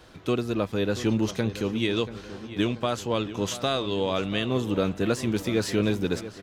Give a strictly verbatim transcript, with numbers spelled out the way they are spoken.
Sectores de la Federación buscan que Oviedo dé un paso al costado, al menos durante las investigaciones del